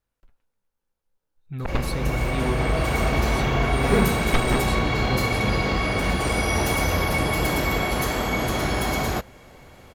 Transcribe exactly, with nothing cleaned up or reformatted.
No posee mandíbula, sino